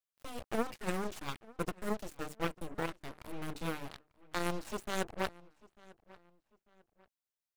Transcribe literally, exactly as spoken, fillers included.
All times that with the consciousness working with her in Nigeria. And she said, what